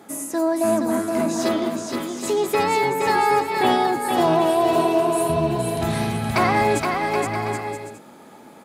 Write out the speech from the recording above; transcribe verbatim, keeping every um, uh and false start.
それ私自然のプリンセス